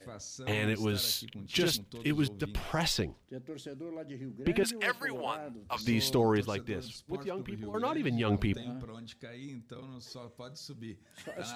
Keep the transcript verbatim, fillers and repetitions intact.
And it was just, it was depressing. Because every one of these stories like this, with young people or not even young people,